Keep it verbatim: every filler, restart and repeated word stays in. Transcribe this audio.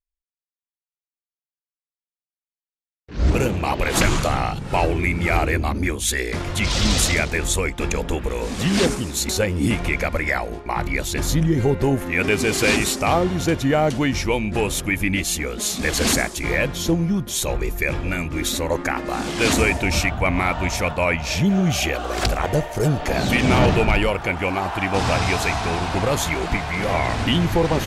Brahma apresenta Paulínia Arena Music, de quinze a dezoito de outubro. Dia quinze, Zé Henrique e Gabriel, Maria Cecília e Rodolfo. Dia dezesseis, Thales e Thiago e João Bosco e Vinícius. dezessete, Edson e Hudson e Fernando e Sorocaba. dezoito, Chico Amado e Xodó e Gino e Gelo. Entrada franca. Final do maior campeonato de montarias em touro do Brasil, P B R. Informações.